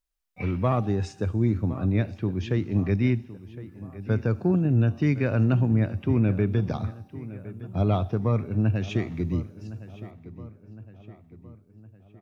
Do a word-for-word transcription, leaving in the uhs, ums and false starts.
البعض يستهويهم أن يأتوا بشيء جديد، فتكون النتيجة أنهم يأتون ببدعة على اعتبار أنها شيء جديد.